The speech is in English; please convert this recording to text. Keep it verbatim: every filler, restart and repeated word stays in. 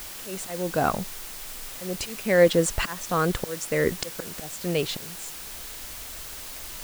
In case I will go. And the two carriages passed on towards their different destinations.